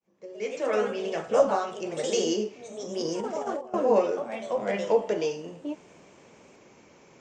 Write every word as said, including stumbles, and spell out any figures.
The literal meaning of lobang in Malay means hole or an opening.